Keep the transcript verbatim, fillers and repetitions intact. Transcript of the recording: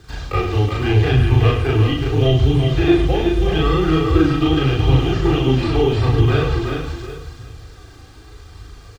Dans tous les cas, il faudra faire vite pour en profiter. François Bien, le président de la Croix-Rouge pour l'arrondissement de Saint-Omer.